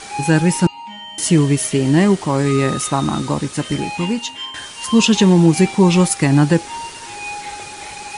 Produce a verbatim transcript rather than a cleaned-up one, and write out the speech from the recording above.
Za risaciju visine u kojoj je s vama Gorica Pilipović slušat ćemo muziku Josquin na Dep.